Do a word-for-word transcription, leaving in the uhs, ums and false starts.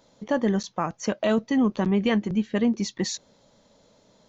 La densità dello spazio è ottenuta mediante differenti spessori.